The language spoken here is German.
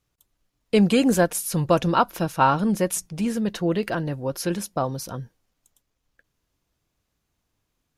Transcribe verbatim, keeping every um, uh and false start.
Im Gegensatz zum Bottom-up-Verfahren setzt diese Methodik an der Wurzel des Baumes an.